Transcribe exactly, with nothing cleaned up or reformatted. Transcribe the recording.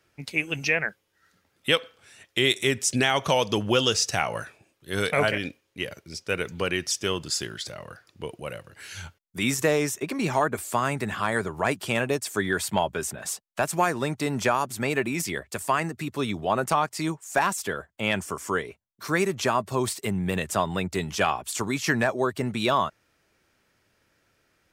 and Caitlyn Jenner. Yep. It, it's now called the Willis Tower. Okay. I didn't, yeah, instead of, but it's still the Sears Tower, but whatever. These days, it can be hard to find and hire the right candidates for your small business. That's why LinkedIn Jobs made it easier to find the people you want to talk to faster and for free. Create a job post in minutes on LinkedIn Jobs to reach your network and beyond.